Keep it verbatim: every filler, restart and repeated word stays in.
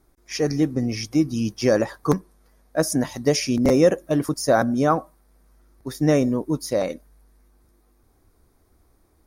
Cadli Benjdid yeǧǧa leḥkem ass n ḥdac yennayer alef u tesεemya u tniyen u tesεin.